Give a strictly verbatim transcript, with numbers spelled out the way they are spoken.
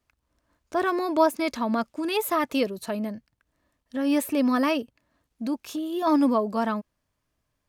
तर म बस्ने ठाउँमा कुनै साथीहरू छैनन् र यसले मलाई दुःखी अनुभव गराउँ।